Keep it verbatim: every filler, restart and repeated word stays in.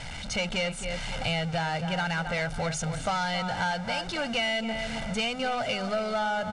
tickets and uh, get on out there for some fun. Uh, thank you again, Daniel, Alola.